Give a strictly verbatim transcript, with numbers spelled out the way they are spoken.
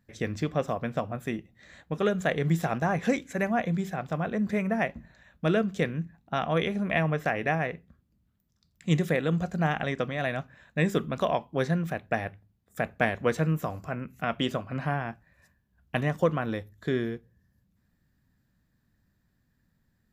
เขียนชื่อพศเป็นสองพันสี่มันก็เริ่มใส่ เอ็ม พี สาม ได้เฮ้ยแสดงว่า เอ็ม พี สาม สามารถเล่นเพลงได้มาเริ่มเขียนอ่าเอา เอ็กซ์ เอ็ม แอล มาใส่ได้อินเทอร์เฟซเริ่มพัฒนาอะไรต่อมีอะไรเนาะในที่สุดมันก็ออกเวอร์ชันแฟลชแปดแฟลชแปดเวอร์ชันสองพันอ่าปีสองพันห้าอันนี้โคตรมันเลยคือ